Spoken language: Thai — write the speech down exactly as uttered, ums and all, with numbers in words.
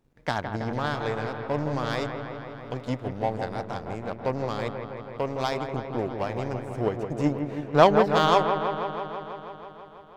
อากาศดีมากเลยนะครับต้นไม้เมื่อกี้ผมมองจากหน้าต่างนี้แบบต้นไม้ต้นไร่ที่คุณปลูกไว้นี่มันสวยจริงๆแล้วเมื่อเช้า